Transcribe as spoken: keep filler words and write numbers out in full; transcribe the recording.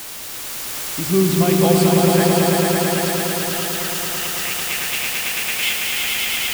These moves might also affect